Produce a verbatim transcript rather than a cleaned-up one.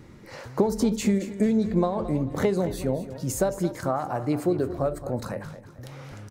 constitue uniquement une présomption qui s'appliquera à défaut de preuve contraire.